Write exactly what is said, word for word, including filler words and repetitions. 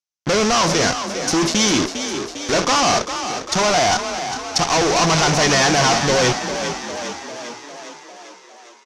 แล้วนอกเนี่ยซื้อที่แล้วก็เช่าอะไรอ่ะจะเอาเอามาทำไฟแนนซ์นะครับโดย